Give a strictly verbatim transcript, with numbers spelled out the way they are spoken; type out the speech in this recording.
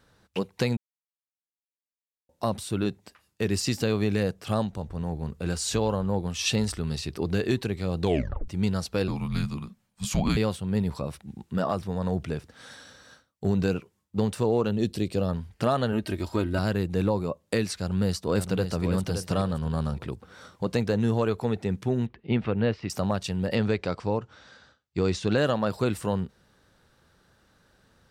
Och tänk, absolut, är det sista jag vill är trampa på någon eller såra någon känslomässigt. Och det uttrycker jag då till mina spelare. Det är jag som människa med allt vad man har upplevt. Och under de två åren uttrycker han, tränaren uttrycker själv, det här är det lag jag älskar mest. Och efter detta vill jag inte ens träna någon annan klubb. Och tänkte, nu har jag kommit till en punkt inför nästa sista matchen med en vecka kvar. Jag isolerar mig själv från